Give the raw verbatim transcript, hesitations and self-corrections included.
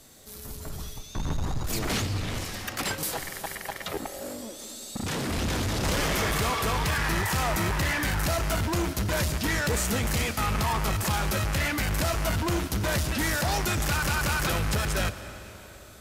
Thinking I'm on the pilot, damn it, cut the blue back here. Hold it, don't touch that.